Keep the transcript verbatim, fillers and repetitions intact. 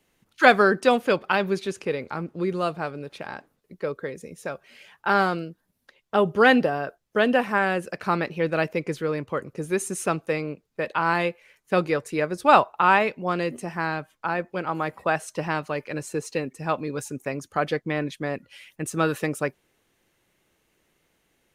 Trevor, don't feel I was just kidding. Um, we love having the chat go crazy. So, um, oh, Brenda, Brenda has a comment here that I think is really important because this is something that I felt guilty of as well. I wanted to have, I went on my quest to have like an assistant to help me with some things, project management and some other things like